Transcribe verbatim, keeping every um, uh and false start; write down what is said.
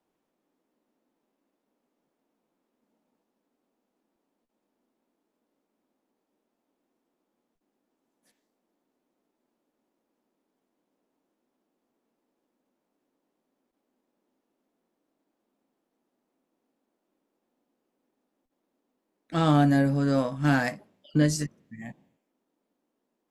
ああ、なるほど。はい。同じですね。